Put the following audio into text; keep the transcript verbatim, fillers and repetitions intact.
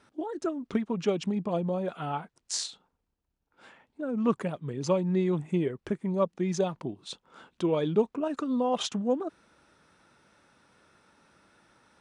Why don't people judge me by my acts? You know, look at me as I kneel here, picking up these apples. Do I look like a lost woman?